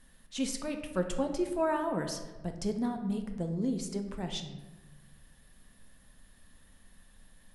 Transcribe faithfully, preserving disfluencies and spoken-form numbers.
She scraped for twenty-four hours, but did not make the least impression.